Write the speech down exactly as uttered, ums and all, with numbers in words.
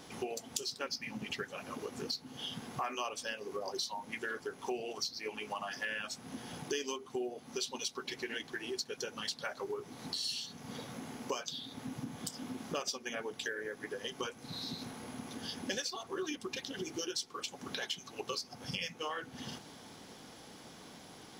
Cool. This, that's the only trick I know with this. I'm not a fan of the rally song either. They're cool. This is the only one I have. They look cool. This one is particularly pretty. It's got that nice pack of wood. But not something I would carry every day. But and it's not really particularly good as a personal protection tool. It doesn't have a hand guard.